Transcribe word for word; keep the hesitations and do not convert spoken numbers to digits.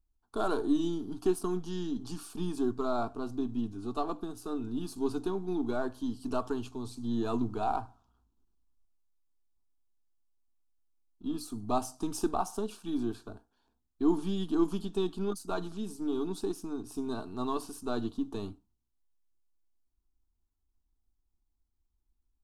Cara, e em questão de, de freezer para as bebidas, eu tava pensando nisso. Você tem algum lugar que, que dá pra gente conseguir alugar? Isso, bas- tem que ser bastante freezers, cara. Eu vi, eu vi que tem aqui numa cidade vizinha. Eu não sei se, na, se na, na nossa cidade aqui tem.